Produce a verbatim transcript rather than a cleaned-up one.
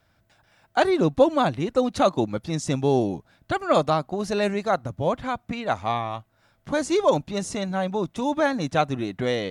အဲ့ဒီလိုပုံမှန်လေးသုံးခြောက်ကိုမပြင်ဆင်ဖို့တပ်မတော်သားကိုယ်စားလှယ်တွေကသဘောထားပေးတာဟာဖွဲ့စည်းပုံပြင်ဆင်နိုင်ဖို့ကြိုးပမ်းနေကြသူတွေအတွက်